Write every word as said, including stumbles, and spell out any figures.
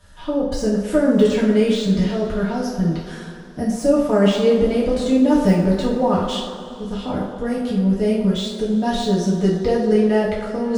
hopes and firm determination to help her husband, and so far she had been able to do nothing but to watch, with a heart breaking with anguish, the meshes of the deadly net close